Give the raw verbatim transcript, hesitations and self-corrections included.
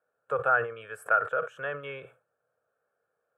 totalnie mi wystarcza, przynajmniej